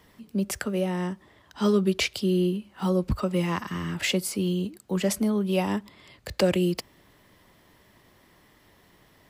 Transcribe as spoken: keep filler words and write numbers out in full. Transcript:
mickovia, holubičky, holubkovia a všetci úžasní ľudia, ktorí